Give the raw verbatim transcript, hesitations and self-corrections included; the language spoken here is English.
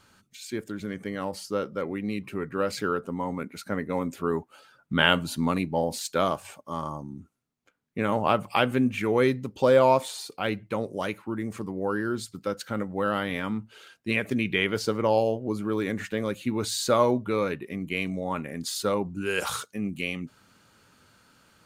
see if there's anything else that, that we need to address here at the moment. Just kind of going through Mavs Moneyball stuff. Um, you know, I've, I've enjoyed the playoffs. I don't like rooting for the Warriors, but that's kind of where I am. The Anthony Davis of it all was really interesting. Like, he was so good in game one and so blech in game